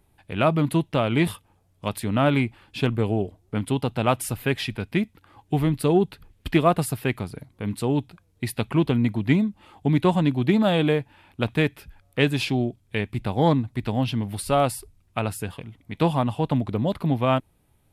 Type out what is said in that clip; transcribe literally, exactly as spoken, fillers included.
אלא באמצעות תהליך רציונלי של ברור, באמצעות הטלת ספק שיטתית ובאמצעות פתירת הספק הזה, באמצעות הסתכלות על ניגודים, ומתוך הניגודים האלה לתת איזשהו אה, פתרון, פתרון שמבוסס על השכל. מתוך ההנחות המוקדמות כמובן,